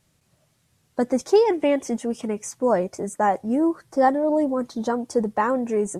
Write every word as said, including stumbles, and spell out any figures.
But the key advantage we can exploit is that you generally want to jump to the boundaries of